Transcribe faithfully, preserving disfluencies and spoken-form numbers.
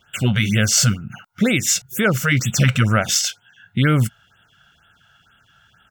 will be here soon. Please, feel free to take your rest. You've